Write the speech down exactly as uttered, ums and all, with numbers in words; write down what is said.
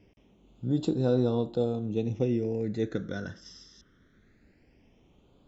Richard Eric Holttum, Jennifer Yeo, Jacob Ballas